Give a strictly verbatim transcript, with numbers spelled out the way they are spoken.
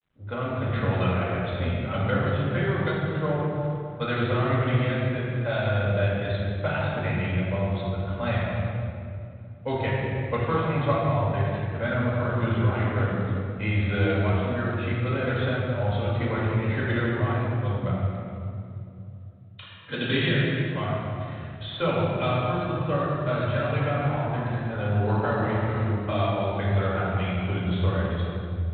gun control that I have seen. I'm very much in favor of gun control, but there's an argument against it uh, that is fascinating and involves the Klan. Okay, but first we're going to talk politics. The man I'm referring to is Ryan Grim. He's the Washington Bureau chief for The Intercept, also a T Y T contributor. Ryan, welcome back. Good to be here. All right. So uh, first, let's start uh, generally about politics, and then we'll work our way through uh, all the things that are happening, including the story I just